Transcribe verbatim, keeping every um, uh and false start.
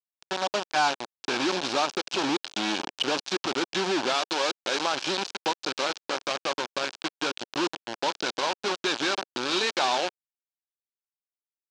uma bancagem. Seria um desastre absoluto se tivesse simplesmente divulgado antes. Imagine se o Banco Central começasse a adotar esse tipo de atitude. O Banco Central tem um dever legal